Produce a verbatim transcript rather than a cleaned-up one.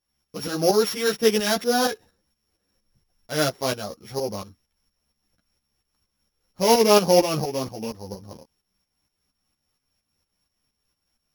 Was there more receivers taken after that? I gotta find out. Just hold on. Hold on, hold on, hold on, hold on, hold on, hold on.